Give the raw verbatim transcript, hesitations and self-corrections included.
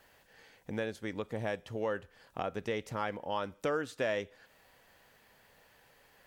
And then as we look ahead toward uh, the daytime on Thursday,